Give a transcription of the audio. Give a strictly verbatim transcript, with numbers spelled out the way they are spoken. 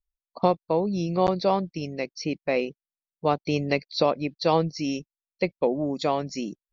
確保已安裝電力設備或電力作業裝置的保護裝置